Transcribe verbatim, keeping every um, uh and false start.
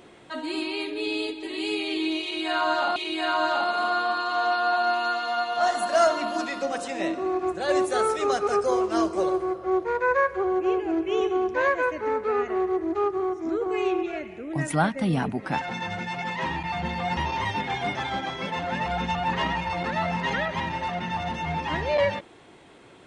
Aj zdravi budi domaćine, zdravica svima tako naokolo. Vino piju dvadeset drugara, sluga im je Dunav. Od Zlata jabuka.